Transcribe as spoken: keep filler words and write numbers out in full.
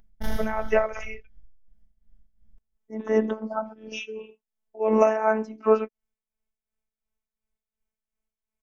عليه والله عندي بروجكت